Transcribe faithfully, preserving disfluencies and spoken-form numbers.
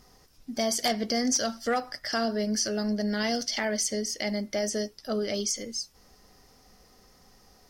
There is evidence of rock carvings along the Nile terraces and in desert oases.